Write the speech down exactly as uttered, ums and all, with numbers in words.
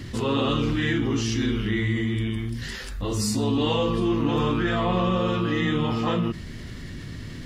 فأغلب الشرير. الصلاة الرابعة ليوحنا